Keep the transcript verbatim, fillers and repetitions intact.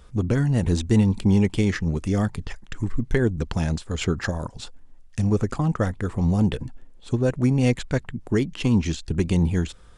The Baronet has been in communication with the architect who prepared the plans for Sir Charles, and with a contractor from London, so that we may expect great changes to begin here.